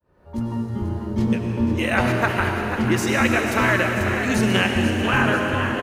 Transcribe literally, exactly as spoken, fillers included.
Yeah, you see, I got tired of using that ladder.